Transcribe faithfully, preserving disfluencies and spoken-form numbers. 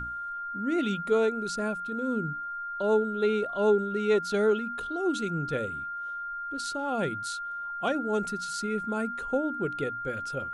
Really going this afternoon. Only, only it's early closing day. Besides, I wanted to see if my cold would get better.